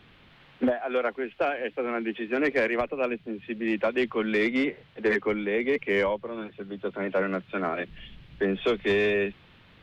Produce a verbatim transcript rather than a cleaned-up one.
Beh, allora questa è stata una decisione che è arrivata dalle sensibilità dei colleghi e delle colleghe che operano nel Servizio Sanitario Nazionale. Penso che